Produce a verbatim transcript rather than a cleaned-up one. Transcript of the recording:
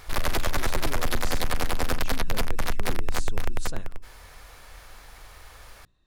She heard a curious sort of sound.